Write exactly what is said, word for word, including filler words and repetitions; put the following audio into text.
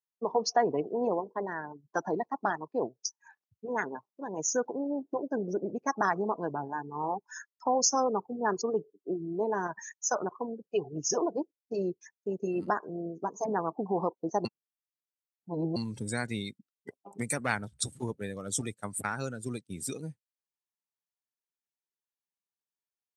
Mà homestay ở đấy cũng nhiều không? Hay là tớ thấy là Cát Bà nó, kiểu, như nào nhỉ? Tức là ngày xưa cũng cũng từng dự định đi Cát Bà nhưng mọi người bảo là nó thô sơ, nó không làm du lịch, ừm, nên là sợ nó không, kiểu, nghỉ dưỡng được ấy. Thì thì thì bạn bạn xem nào nó phù phù hợp với gia đình? Ừm. Ừm, thực ra thì bên Cát Bà nó ch phù hợp để, gọi là, du lịch khám phá hơn là du lịch nghỉ dưỡng ấy.